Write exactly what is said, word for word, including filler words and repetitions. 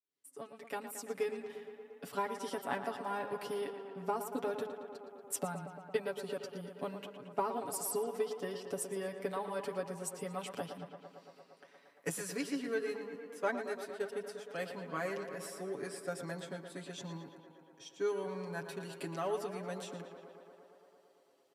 Und ganz zu Beginn frage ich dich jetzt einfach mal, okay, was bedeutet Zwang in der Psychiatrie und warum ist es so wichtig, dass wir genau heute über dieses Thema sprechen? Es ist wichtig, über den Zwang in der Psychiatrie zu sprechen, weil es so ist, dass Menschen mit psychischen Störungen natürlich genauso wie Menschen mit